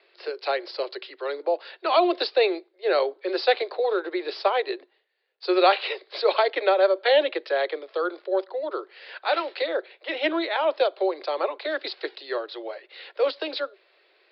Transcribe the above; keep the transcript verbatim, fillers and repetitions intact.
the Titans still have to keep running the ball. No, I want this thing, you know, in the second quarter to be decided so that I can so I can not have a panic attack in the third and fourth quarter. I don't care. Get Henry out at that point in time. I don't care if he's fifty yards away. Those things are